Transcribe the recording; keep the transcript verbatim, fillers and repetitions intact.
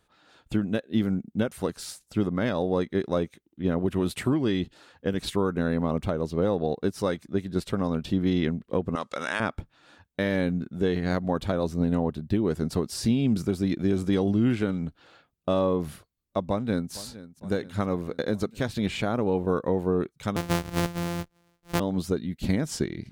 through net, even Netflix through the mail, like it, like you know, which was truly an extraordinary amount of titles available. It's like they could just turn on their T V and open up an app, and they have more titles than they know what to do with. And so it seems there's the there's the illusion of abundance, abundance that abundance, kind of abundance. ends up casting a shadow over over kind of films that you can't see.